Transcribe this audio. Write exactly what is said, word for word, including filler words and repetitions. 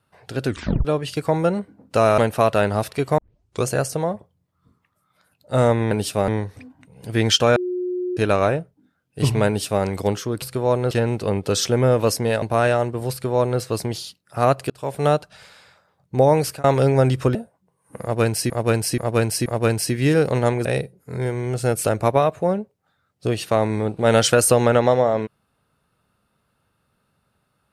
dritte, glaube ich, gekommen bin. Da mein Vater in Haft gekommen, das erste Mal. Ähm, ich war wegen Steuerfehlerei. Ich meine, ich war ein grundschulkind gewordenes Kind und das Schlimme, was mir ein paar Jahren bewusst geworden ist, was mich hart getroffen hat, morgens kam irgendwann die Polizei, aber in, aber in, aber in, aber in Zivil und haben gesagt, ey, wir müssen jetzt deinen Papa abholen. So, ich war mit meiner Schwester und meiner Mama am